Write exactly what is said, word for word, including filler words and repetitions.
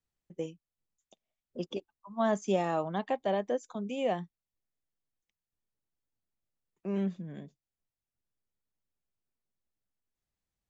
de- el que va como hacia una catarata escondida. Ujú.